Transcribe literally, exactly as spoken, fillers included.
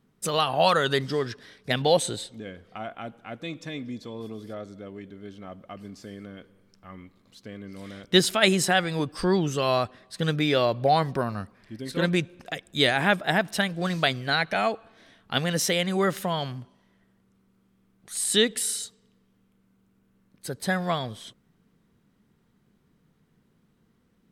It's a lot harder than George Gambos's. Yeah, I, I I think Tank beats all of those guys at that weight division. I've, I've been saying that. I'm standing on that. This fight he's having with Cruz, uh, it's gonna be a barn burner. You think it's so? Gonna be, uh, yeah. I have I have Tank winning by knockout. I'm gonna say anywhere from six to ten rounds.